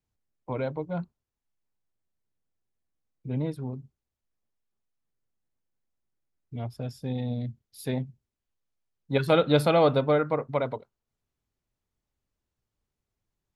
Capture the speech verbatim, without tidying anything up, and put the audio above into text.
por época, Clint Eastwood. No sé si... Sí. Yo solo, yo solo voté por él por, por época.